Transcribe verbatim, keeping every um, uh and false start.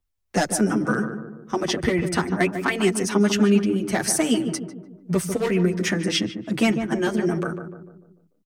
That's a number. How much a period of time, right? Finances, how much money do you need to have saved before you make the transition? Again, another number.